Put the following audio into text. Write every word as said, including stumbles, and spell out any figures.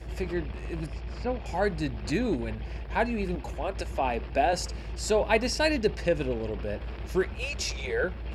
figured it was so hard to do, and how do you even quantify best? So I decided to pivot a little bit. For each year,